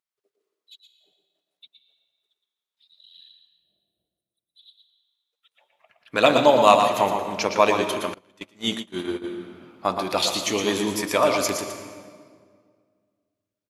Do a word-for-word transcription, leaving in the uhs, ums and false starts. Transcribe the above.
Mais là, maintenant, on m'a appris, enfin, tu as parlé de trucs un peu plus techniques, de, enfin, de- d'architecture réseau, et cetera. Je sais,